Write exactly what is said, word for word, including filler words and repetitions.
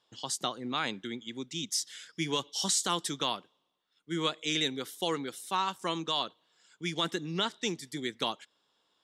hostile in mind, doing evil deeds. We were hostile to God. We were alien, we were foreign, we were far from God. We wanted nothing to do with God.